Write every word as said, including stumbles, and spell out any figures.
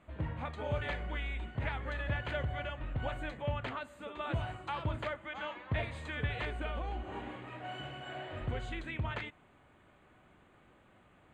I bought it weed, got rid of that dirt for them. Wasn't born hustlers, I was birthing them. H to the ism. But she's in my